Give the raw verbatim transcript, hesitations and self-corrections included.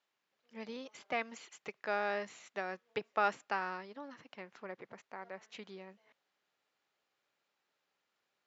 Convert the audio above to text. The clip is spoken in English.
really stamps stickers the paper star you know last time can fold the paper star the three D one